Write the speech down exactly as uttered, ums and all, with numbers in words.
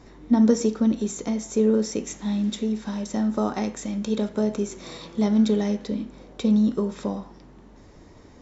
Number sequence is S zero six nine three five seven four X and Date of birth is eleven July twenty oh four.